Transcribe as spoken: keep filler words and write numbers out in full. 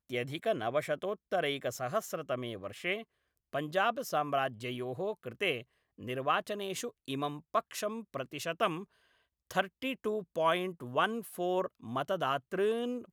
सप्तत्यधिकनवशतोत्तरैकसहस्रतमे वर्षे पञ्जाबसाम्राज्ययोः कृते निर्वाचनेषु इमं पक्षं प्रतिशतं थर्टिटु पायिण्ट् ओन् फोर् मतदातॄन्